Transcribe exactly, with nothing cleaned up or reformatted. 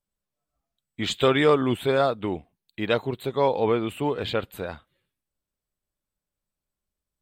Istorio luzea du, irakurtzeko hobe duzu esertzea.